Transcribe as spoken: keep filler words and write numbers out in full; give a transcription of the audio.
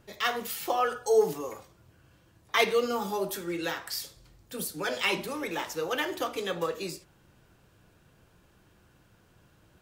I would fall over. I don't know how to relax. To, when I do relax, but what I'm talking about is